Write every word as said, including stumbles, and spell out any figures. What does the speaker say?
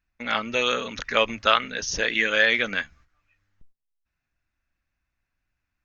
Andere und glauben dann, es sei ihre eigene.